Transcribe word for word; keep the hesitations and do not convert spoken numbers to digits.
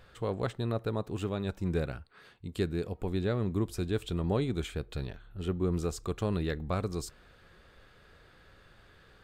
Szła właśnie na temat używania Tindera. I kiedy opowiedziałem grupce dziewczyn o moich doświadczeniach, że byłem zaskoczony, jak bardzo